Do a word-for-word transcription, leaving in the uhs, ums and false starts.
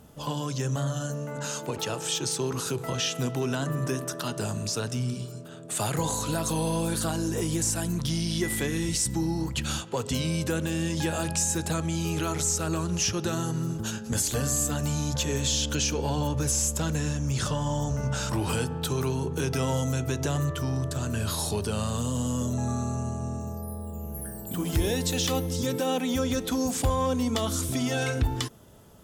پای من با کفش سرخ پاشنه بلندت قدم زدی، فراخ لقای قلعه سنگی فیسبوک، با دیدن یه عکس تمیر ارسلان شدم، مثل زنی که عشقشو آبستنه میخوام، روح تو رو ادامه بدم تو تن خودم. تو یه چشات یه دریای توفانی مخفیه،